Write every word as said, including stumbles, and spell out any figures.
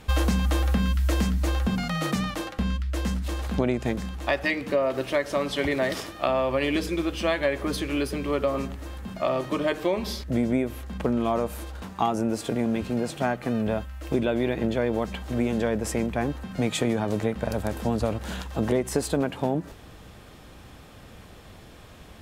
What do you think? I think uh, the track sounds really nice. Uh, when you listen to the track, I request you to listen to it on uh, good headphones. We, we've put in a lot of hours in the studio making this track, and uh, we'd love you to enjoy what we enjoy at the same time. Make sure you have a great pair of headphones or a great system at home.